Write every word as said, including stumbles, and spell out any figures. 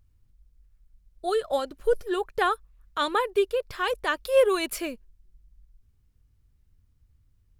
ওই অদ্ভুত লোকটা আমার দিকে ঠায় তাকিয়ে রয়েছে।